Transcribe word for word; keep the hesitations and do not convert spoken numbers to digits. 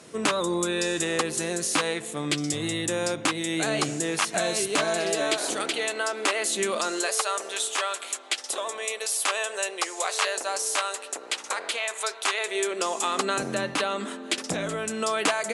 No, it isn't safe for me to be hey, in this hey, yeah, yeah. Drunk and I miss you unless I'm just drunk. Told me to swim, then you watched as I sunk. I can't forgive you, no, I'm not that dumb. Paranoid, I got